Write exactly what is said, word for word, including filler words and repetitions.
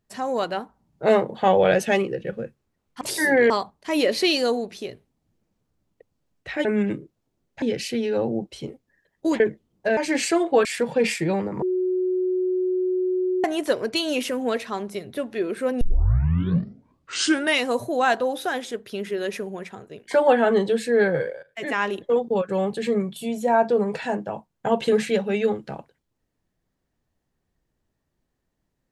猜我的。嗯，好，我来猜你的这回。是好，它也是一个物品。它，嗯，它也是一个物品，物，是呃，它是生活时会使用的吗？那你怎么定义生活场景？就比如说你室内和户外都算是平时的生活场景吗？生活场景就是日常在家里。生活中，就是你居家都能看到，然后平时也会用到的。